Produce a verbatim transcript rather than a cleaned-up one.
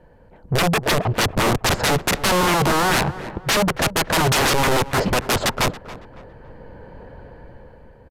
Bukan empat puluh persen pertemuan dua dan dikatakan bahwa lepas batas